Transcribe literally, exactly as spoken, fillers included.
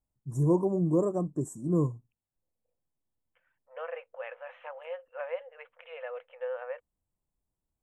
Llevó como un gorro campesino. No recuerdo esa weá. A ver, descríbela porque no. A ver.